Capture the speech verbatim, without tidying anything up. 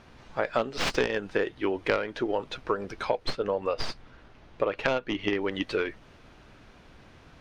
I understand that you're going to want to bring the cops in on this, but I can't be here when you do.